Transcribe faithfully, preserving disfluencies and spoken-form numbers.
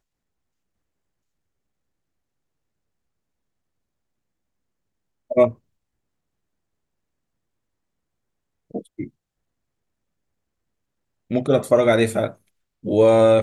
اه. ممكن اتفرج عليه فعلا.